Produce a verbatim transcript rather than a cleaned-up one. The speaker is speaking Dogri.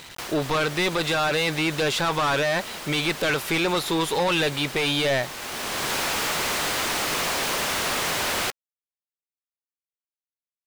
उभरदे बाजारें दी दशा बारै मिगी तड़फिल महसूस होन लगी पेई है।